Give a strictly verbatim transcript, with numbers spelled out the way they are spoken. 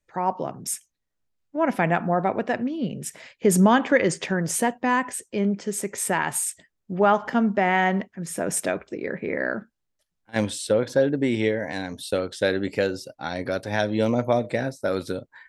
problems. I want to find out more about what that means. His mantra is turn setbacks into success. Welcome, Ben. I'm so stoked that you're here. I'm so excited to be here, and I'm so excited because I got to have you on my podcast. That was a